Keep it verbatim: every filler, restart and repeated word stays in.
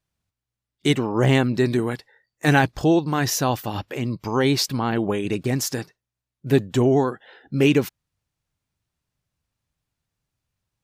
It rammed into it, and I pulled myself up and braced my weight against it. The door, made of